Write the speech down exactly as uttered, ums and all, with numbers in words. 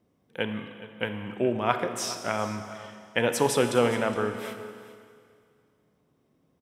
in, in all markets. Um, and it's also doing a number of